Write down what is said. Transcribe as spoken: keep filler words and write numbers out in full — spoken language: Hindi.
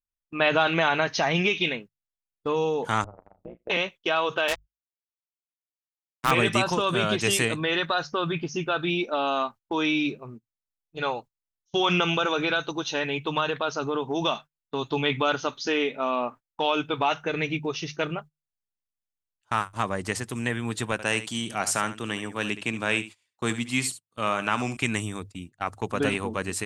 मैदान में आना चाहेंगे कि नहीं। तो हाँ देखते हैं क्या होता है। हाँ मेरे भाई पास देखो तो अभी अ, किसी जैसे मेरे पास तो अभी किसी का भी अ, कोई यू नो फोन नंबर वगैरह तो कुछ है नहीं। तुम्हारे पास अगर होगा तो तुम एक बार सबसे कॉल पे बात करने की कोशिश करना। हाँ हाँ भाई, जैसे तुमने भी मुझे बताया कि आसान तो नहीं होगा, लेकिन भाई कोई भी चीज़ अ, नामुमकिन नहीं होती, आपको पता ही बिल्कुल। होगा। जैसे